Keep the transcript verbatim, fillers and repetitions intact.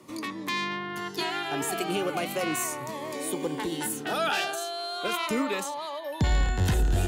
I'm sitting here with my friends, Super Peas. Alright, let's do this.